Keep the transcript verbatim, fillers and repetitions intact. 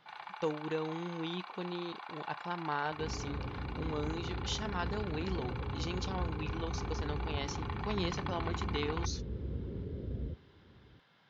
Toura, um ícone um, aclamado, assim, um anjo chamado Willow. Gente, a Willow, se você não conhece, conheça, pelo amor de Deus.